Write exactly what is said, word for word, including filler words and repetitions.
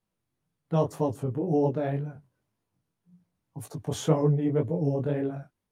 dat wat we beoordelen, of de persoon die we beoordelen,